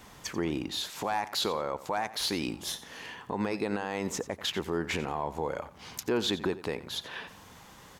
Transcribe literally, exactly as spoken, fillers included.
threes, flax oil, flax seeds, omega nines, extra virgin olive oil. Those are good things.